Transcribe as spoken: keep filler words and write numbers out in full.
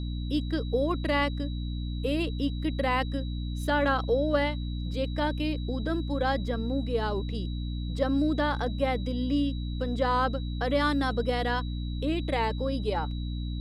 इक ओह् ट्रैक एह् इक ट्रैक साढ़ा ओह् ऐ जेह्का के उधमपुरा जम्मू गेआ उठी जम्मू दा अग्गै दिल्ली पंजाब हरियाणा बगैरा एह् ट्रैक होई गेआ।